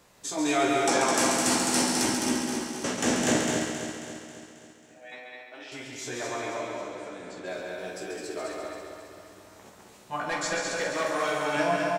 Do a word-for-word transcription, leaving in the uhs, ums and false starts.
It's on the over now. As you can see, I've only got one filling today, uh, to do today. Right, next step is get another over now.